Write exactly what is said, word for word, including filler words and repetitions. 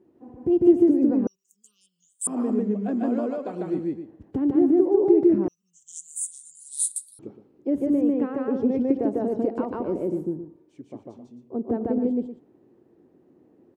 Betest du überhaupt? Dann wirst du Unglück haben. Ist mir egal, ich möchte das heute auch essen. Und dann bin ich